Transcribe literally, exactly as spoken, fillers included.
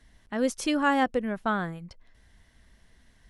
I was too high up and refined.